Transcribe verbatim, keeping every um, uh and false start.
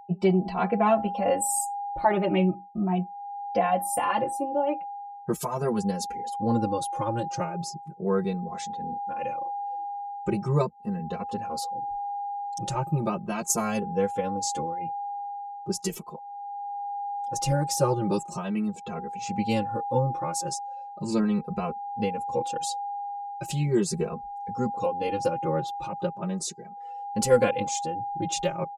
didn't talk about because part of it made my dad sad, it seemed like. Her father was Nez Perce, one of the most prominent tribes in Oregon, Washington, and Idaho. But he grew up in an adopted household. And talking about that side of their family story was difficult. As Tara excelled in both climbing and photography, she began her own process of learning about Native cultures. A few years ago, a group called Natives Outdoors popped up on Instagram, and Tara got interested, reached out,